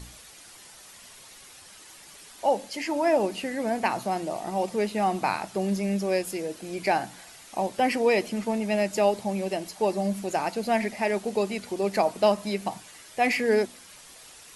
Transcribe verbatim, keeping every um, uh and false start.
哦，其实我也有去日本的打算的，然后我特别希望把东京作为自己的第一站。哦，但是我也听说那边的交通有点错综复杂，就算是开着 Google 地图都找不到地方。但是